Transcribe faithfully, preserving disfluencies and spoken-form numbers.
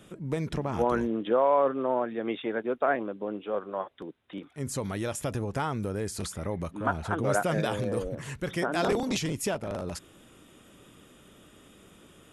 Ben trovato. Buongiorno agli amici di Radio Time e buongiorno a tutti. Insomma, gliela state votando adesso sta roba qua? Cioè, allora, come sta andando? Eh, Perché sta alle andando... undici è iniziata la, la